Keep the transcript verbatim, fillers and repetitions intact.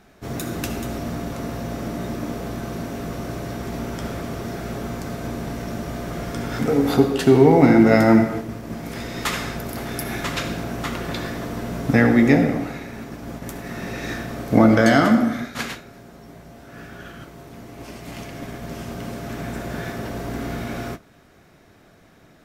Little hook tool, and um, there we go. One down.